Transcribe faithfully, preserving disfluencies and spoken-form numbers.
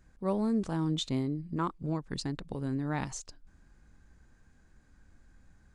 Roland lounged in, not more presentable than the rest.